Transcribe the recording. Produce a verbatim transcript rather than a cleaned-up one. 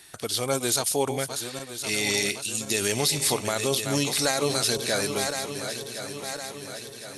personas de esa forma eh, y debemos informarnos muy claros acerca de lo